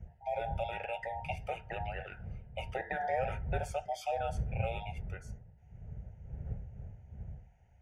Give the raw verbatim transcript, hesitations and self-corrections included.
Durante la Reconquista española, hasta cuando las persecuciones realistas.